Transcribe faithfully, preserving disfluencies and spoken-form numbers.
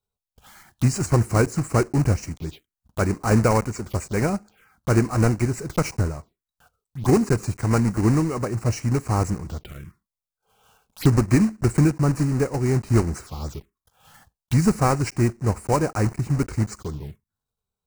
Dies ist von Fall zu Fall unterschiedlich. Bei dem einen dauert es etwas länger, bei dem anderen geht es etwas schneller. Grundsätzlich kann man die Gründung aber in verschiedene Phasen unterteilen. Zu Beginn befindet man sich in der Orientierungsphase. Diese Phase steht noch vor der eigentlichen Betriebsgründung.